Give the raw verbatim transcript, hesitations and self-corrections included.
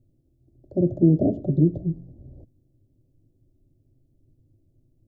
Короткометражка «Бритва».